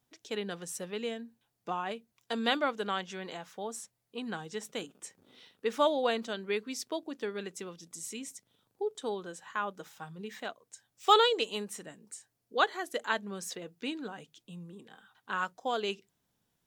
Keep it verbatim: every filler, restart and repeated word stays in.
killing of a civilian by a member of the Nigerian Air Force in Niger State. Before we went on break, we spoke with a relative of the deceased who told us how the family felt. Following the incident, what has the atmosphere been like in Minna? Our colleague